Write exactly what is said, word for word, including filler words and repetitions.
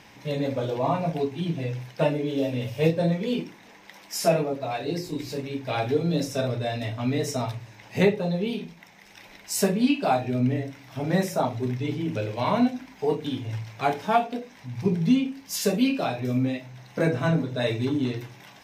यानी बलवान होती है। तन्वी यानी है तन्वी, सर्वकार्येषु सभी कार्यों में, सर्वदा यानी हमेशा, है तन्वी सभी कार्यों में हमेशा बुद्धि ही बलवान होती है। अर्थात बुद्धि सभी कार्यों में प्रधान बताई गई है।